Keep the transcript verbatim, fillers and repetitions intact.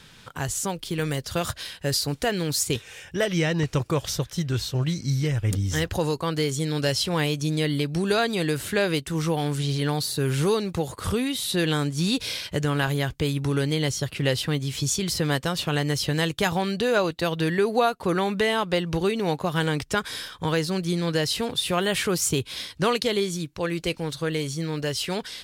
à cent kilomètres heure sont annoncés. La Liane est encore sortie de son lit hier, Élise. Et provoquant des inondations à Hédigneul-les-Boulognes, le fleuve est toujours en vigilance jaune pour crue ce lundi. Dans l'arrière-pays boulonnais, la circulation est difficile ce matin sur la nationale quarante-deux à hauteur de Lewa, Colambert, Bellebrune ou encore Alinquetin en raison d'inondations sur la chaussée. Dans le Calaisis, pour lutter contre les inondations,